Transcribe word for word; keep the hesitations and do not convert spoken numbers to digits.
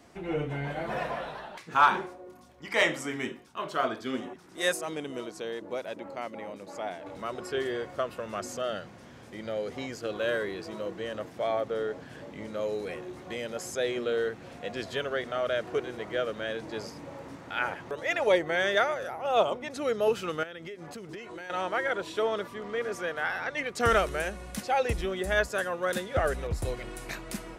Good, man. Hi. You came to see me. I'm Charlie Junior Yes, I'm in the military, but I do comedy on the side. My material comes from my son. You know, he's hilarious, you know, being a father, you know, and being a sailor, and just generating all that, putting it together, man, it's just, ah. From anyway, man, y'all, uh, I'm getting too emotional, man, and getting too deep, man. Um, I got a show in a few minutes, and I, I need to turn up, man. Charlie Junior, hashtag I'm running, you already know the slogan.